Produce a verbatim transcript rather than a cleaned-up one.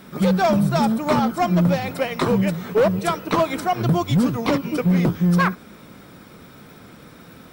You don't stop to rock from the bang bang boogie. Up jump the boogie from the boogie to the rhythm to beat. Ha!